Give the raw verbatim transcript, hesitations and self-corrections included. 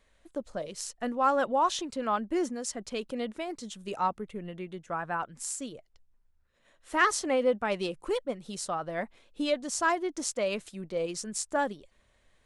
the place, and while at Washington on business had taken advantage of the opportunity to drive out and see it. Fascinated by the equipment he saw there, he had decided to stay a few days and study it.